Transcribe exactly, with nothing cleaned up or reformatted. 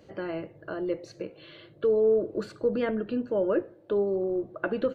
रहता है लिप्स पे, तो उसको भी आई एम लुकिंग फॉरवर्ड। तो अभी तो